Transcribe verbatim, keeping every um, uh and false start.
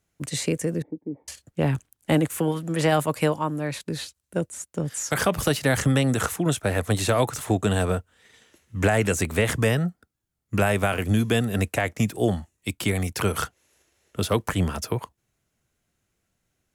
te zitten. Dus ja, en ik voel mezelf ook heel anders. Dus dat, dat... Maar grappig dat je daar gemengde gevoelens bij hebt. Want je zou ook het gevoel kunnen hebben... blij dat ik weg ben, blij waar ik nu ben... en ik kijk niet om, ik keer niet terug. Dat is ook prima, toch?